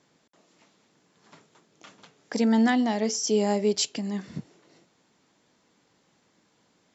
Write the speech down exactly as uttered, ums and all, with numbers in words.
криминальная россия овечкины